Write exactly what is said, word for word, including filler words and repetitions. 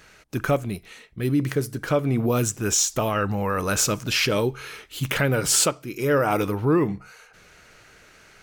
Duchovny. Maybe because Duchovny was the star, more or less, of the show, he kind of sucked the air out of the room.